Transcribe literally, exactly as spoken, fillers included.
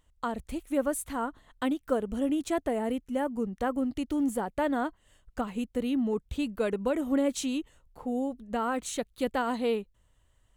आर्थिक व्यवस्था आणि करभरणीच्या तयारीतल्या गुंतागुंतीतून जाताना काहीतरी मोठी गडबड होण्याची खूप दाट शक्यता आहे.